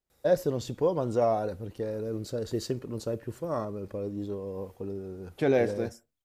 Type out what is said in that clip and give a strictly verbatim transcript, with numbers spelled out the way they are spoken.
Eh, se non si può mangiare perché non c'hai, sei sempre, non c'hai più fame, il paradiso quello Celeste. celeste.